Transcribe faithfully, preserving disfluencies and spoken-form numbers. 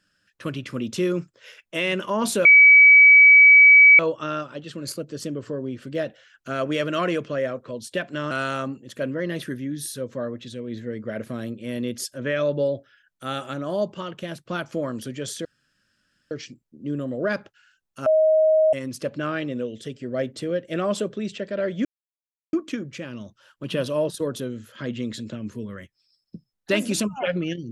twenty twenty-two. And also, So uh, I just want to slip this in before we forget. Uh, we have an audio play out called Step Nine. Um, it's gotten very nice reviews so far, which is always very gratifying. And it's available uh, on all podcast platforms. So just search New Normal Rep uh, and Step Nine, and it'll take you right to it. And also, please check out our YouTube channel, which has all sorts of hijinks and tomfoolery. Thank you so much for having me on.